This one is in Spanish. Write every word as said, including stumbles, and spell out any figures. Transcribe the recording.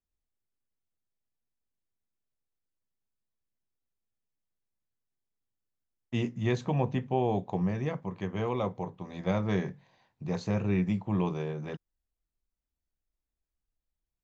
Y, y es como tipo comedia, porque veo la oportunidad de, de hacer ridículo de, de